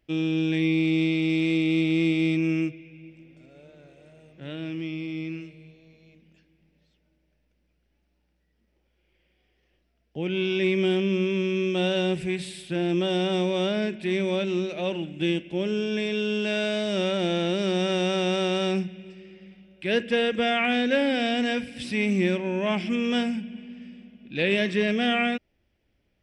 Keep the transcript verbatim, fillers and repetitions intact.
آمين. قل لمن ما في السماوات والأرض قل لله كتب على نفسه الرحمة ليجمع